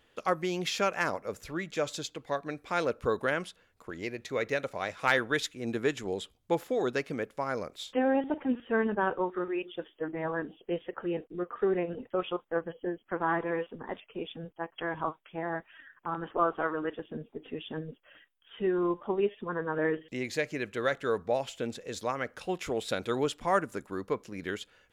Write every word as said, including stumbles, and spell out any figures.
are being shut out of three Justice Department pilot programs created to identify high-risk individuals before they commit violence. There is a concern about overreach of surveillance, basically recruiting social services providers in the education sector, healthcare, um, as well as our religious institutions, to police one another's. The executive director of Boston's Islamic Cultural Center was part of the group of leaders